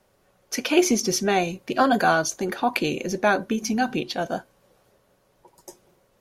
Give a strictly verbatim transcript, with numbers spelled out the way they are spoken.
To Casey's dismay, the Honor Guards think hockey is about beating up each other.